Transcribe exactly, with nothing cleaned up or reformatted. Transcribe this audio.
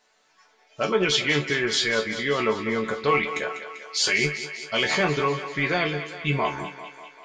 Al año siguiente se adhirió a la Unión Católica C. Alejandro Vidal y Mon.